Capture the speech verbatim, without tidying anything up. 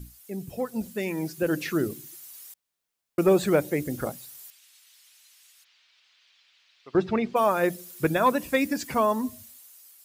important things that are true for those who have faith in Christ. But verse twenty-five, but now that faith has come,